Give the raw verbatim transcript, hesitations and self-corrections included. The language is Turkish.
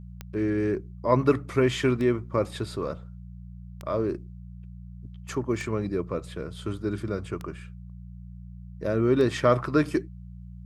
Ee, Under Pressure diye bir parçası var. Abi çok hoşuma gidiyor parça. Sözleri falan çok hoş. Yani böyle şarkıdaki